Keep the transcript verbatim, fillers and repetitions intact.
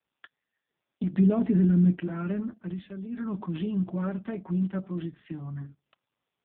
I piloti della McLaren risalirono così in quarta e quinta posizione.